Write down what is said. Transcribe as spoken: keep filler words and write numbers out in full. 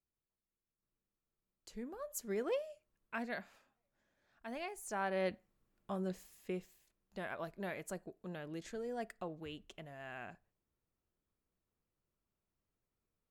Two months? Really? I don't. I think I started on the fifth. No, like, no, it's like, no, literally like a week and a.